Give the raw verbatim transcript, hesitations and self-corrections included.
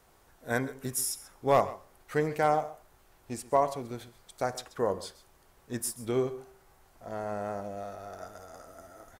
And it's, well, Prinka is part of the static probes. It's the uh,